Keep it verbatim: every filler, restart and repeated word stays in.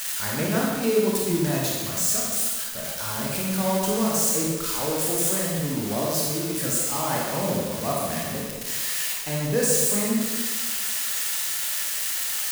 I may not be able to do magic myself, but I can call to us a powerful friend who loves me because I own a love magnet. And this friend